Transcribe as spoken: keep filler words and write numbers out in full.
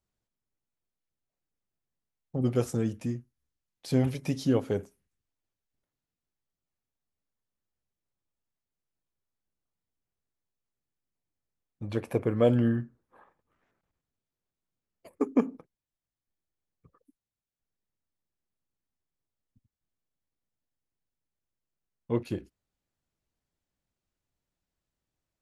de personnalité. Tu sais même plus t'es qui en fait. Déjà qui t'appelle Manu. Ok.